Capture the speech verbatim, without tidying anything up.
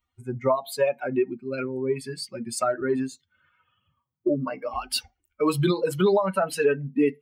The drop set I did with the lateral raises, like the side raises. Oh my god. It was been, it's been a long time since I did